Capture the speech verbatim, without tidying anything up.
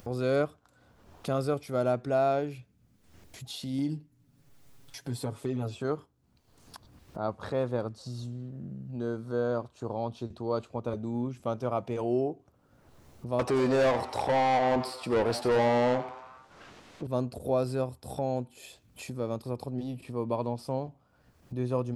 quatorze heures. quinze heures, tu vas à la plage, tu chill, tu peux surfer bien sûr. Après, vers dix-neuf heures, tu rentres chez toi, tu prends ta douche, vingt heures apéro. vingt et une heures trente, tu vas au restaurant. vingt-trois heures trente, tu vas, vingt-trois heures trente minutes, tu vas au bar dansant. deux heures du